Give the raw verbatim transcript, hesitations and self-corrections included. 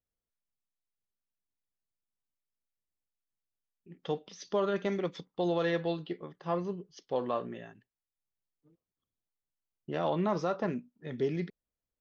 Toplu spor derken böyle futbol, voleybol gibi tarzı sporlar mı yani? Ya onlar zaten e, belli